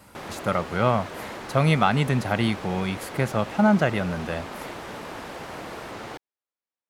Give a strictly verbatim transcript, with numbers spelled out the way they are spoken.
하시더라고요. 정이 많이 든 자리이고 익숙해서 편한 자리였는데